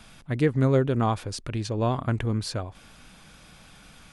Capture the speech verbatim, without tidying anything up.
I give Millard an office, but he's a law unto himself.